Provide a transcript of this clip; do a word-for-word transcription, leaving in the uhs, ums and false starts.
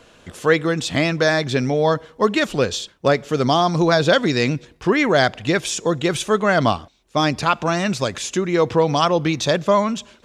like fragrance, handbags, and more, or gift lists, like for the mom who has everything, pre-wrapped gifts or gifts for grandma. Find top brands like Studio Pro Model Beats headphones